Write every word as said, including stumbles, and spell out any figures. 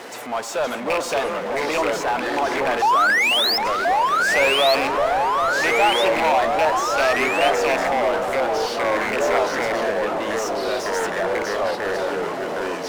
For my sermon, Will said, we'll be honest, Sam, it might be better, Sam. So, um, with that in mind, let's, um, let's ask for let's, uh, let's ask for these verses together.